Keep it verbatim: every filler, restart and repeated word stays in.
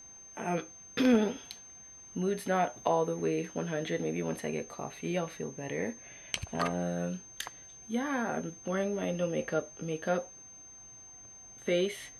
Um, mood's not all the way one hundred. Maybe once I get coffee, I'll feel better. Um, yeah, I'm wearing my no makeup makeup face